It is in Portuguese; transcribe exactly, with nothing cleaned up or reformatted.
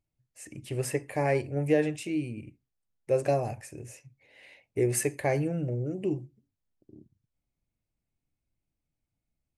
E que você cai, uma viajante das galáxias, assim. E aí você cai em um mundo